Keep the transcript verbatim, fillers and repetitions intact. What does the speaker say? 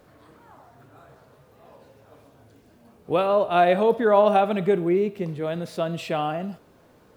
Well, I hope you're all having a good week, enjoying the sunshine.